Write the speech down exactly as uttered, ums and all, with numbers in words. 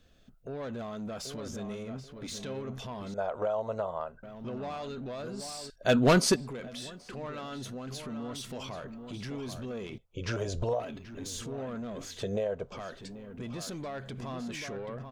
Auradon thus was the name bestowed upon that realm anon. Though wild it was, at once it gripped Toradon's once remorseful heart. He drew his blade, he drew his blood, and swore an oath to ne'er depart. They disembarked upon the shore,